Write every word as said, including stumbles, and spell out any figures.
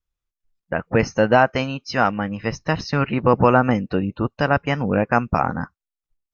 Da questa data iniziò a manifestarsi un ripopolamento di tutta la pianura campana.